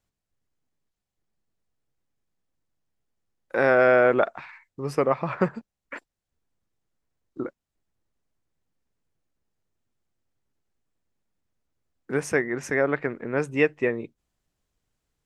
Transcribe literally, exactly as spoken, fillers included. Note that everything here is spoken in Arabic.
آه لا، بصراحة. لا. لسه لسه جايب لك الناس ديت يعني.